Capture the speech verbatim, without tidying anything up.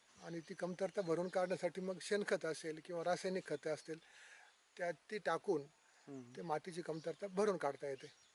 आणि ती कमतरता भरून काढण्यासाठी मग शेणखत असेल किंवा रासायनिक खते असतील त्या ती टाकून ते मातीची कमतरता भरून काढता येते.